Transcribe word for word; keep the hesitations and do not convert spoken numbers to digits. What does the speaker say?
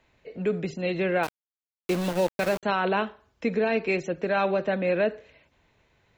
dubbisnee jirra. Dhimma hokkara saalaa Tigraay keessatti raawwatame irratti